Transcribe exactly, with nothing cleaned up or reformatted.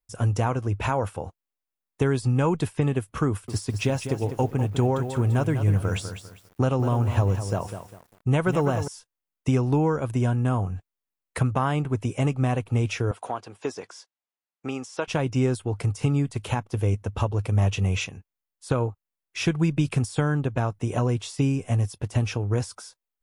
is undoubtedly powerful, there is no definitive proof to suggest it will open a door to another universe, let alone hell itself. Nevertheless, the allure of the unknown, combined with the enigmatic nature of quantum physics, means such ideas will continue to captivate the public imagination. So, should we be concerned about the L H C and its potential risks?